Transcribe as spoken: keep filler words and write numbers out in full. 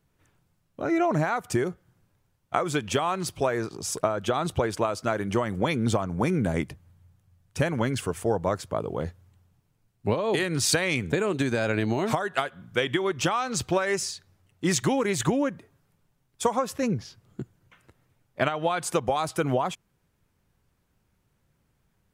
Well, you don't have to. I was at John's place, uh, John's place last night enjoying wings on wing night. Ten wings for four bucks, by the way. Whoa. Insane. They don't do that anymore. Hard, uh, they do at John's place. He's good. He's good. So how's things? And I watched the Boston Washington.